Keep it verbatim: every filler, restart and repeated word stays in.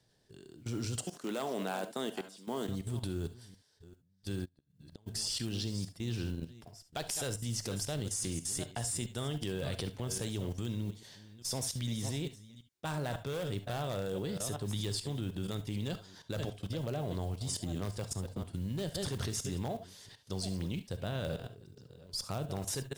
je, je trouve que là, on a atteint effectivement un niveau de, de, d'anxiogénité. Je ne pense pas que ça se dise comme ça, mais c'est, c'est assez dingue à quel point, ça y est, on veut nous sensibiliser par la peur et par euh, ouais, cette obligation de, de vingt et une heures. Là, pour tout dire, voilà, on enregistre, il est vingt heures cinquante-neuf très précisément. Dans une minute, bah, euh, on sera dans cette